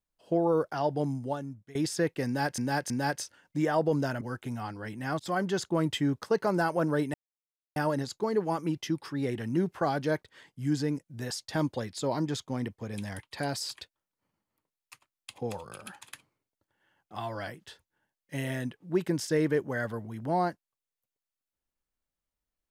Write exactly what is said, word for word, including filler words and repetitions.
horror album one basic, and that's and that's and that's the album that I'm working on right now. So I'm just going to click on that one right now. Now, and it's going to want me to create a new project using this template. So I'm just going to put in there test horror. All right. And we can save it wherever we want.